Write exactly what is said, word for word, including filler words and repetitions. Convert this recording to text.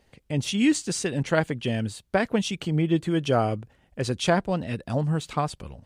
And she used to sit in traffic jams back when she commuted to a job as a chaplain at Elmhurst Hospital.